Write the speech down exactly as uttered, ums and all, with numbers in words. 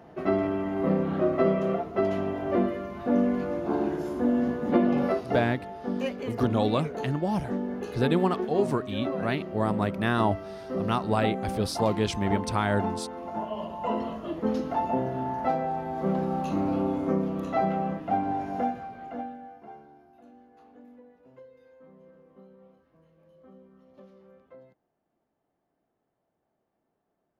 bag of granola and water because I didn't want to overeat, right? Where I'm like, now I'm not light, I feel sluggish, maybe I'm tired. And